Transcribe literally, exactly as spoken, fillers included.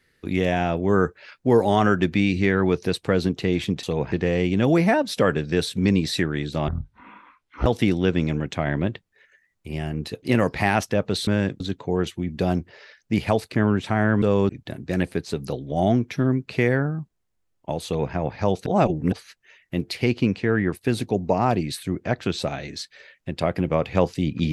Yeah, we're we're honored to be here with this presentation. So today, you know, we have started this mini series on healthy living in retirement. And in our past episodes, of course, we've done the healthcare in retirement, we've done benefits of the long-term care, also how health and taking care of your physical bodies through exercise, and talking about healthy eating.